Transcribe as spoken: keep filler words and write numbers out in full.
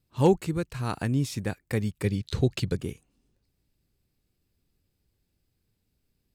ꯍꯧꯈꯤꯕ ꯊꯥ ꯑꯅꯤꯁꯤꯗ ꯀꯔꯤ ꯀꯔꯤ ꯊꯣꯛꯈꯤꯕꯒꯦ?